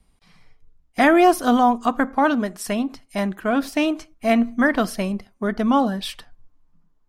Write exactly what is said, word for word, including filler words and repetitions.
Areas along Upper Parliament Saint and Grove Saint and Myrtle Saint were demolished.